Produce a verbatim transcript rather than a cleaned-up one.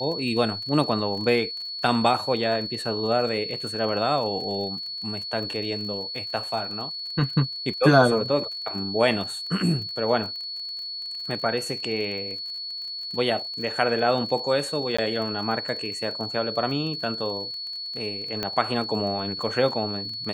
Y bueno, uno cuando ve tan bajo ya empieza a dudar de esto será verdad o, o me están queriendo estafar, ¿no? Y peor, sobre Claro. todo que están buenos. Pero bueno, me parece que voy a dejar de lado un poco eso, voy a ir a una marca que sea confiable para mí, tanto eh, en la página como en el correo, como me,